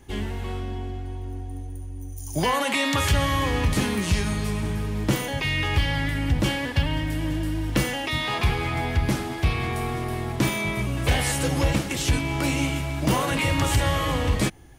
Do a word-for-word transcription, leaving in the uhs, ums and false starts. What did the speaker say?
Wanna give my soul to you. That's the way it should be. Wanna give my soul to you.